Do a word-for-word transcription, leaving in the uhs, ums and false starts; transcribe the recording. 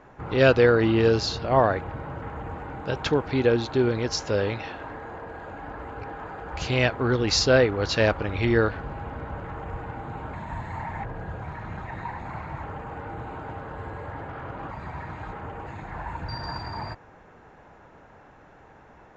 Yeah, there he is. Alright. That torpedo's doing its thing. Can't really say what's happening here.